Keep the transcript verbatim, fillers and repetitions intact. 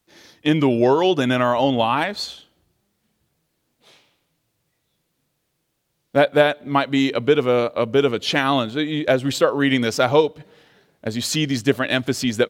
in the world and in our own lives? That that might be a bit of a, a bit of a challenge. As we start reading this, I hope as you see these different emphases that